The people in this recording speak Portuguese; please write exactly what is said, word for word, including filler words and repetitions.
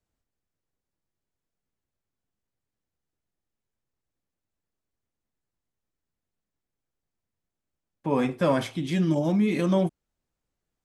Pô, então, acho que de nome eu não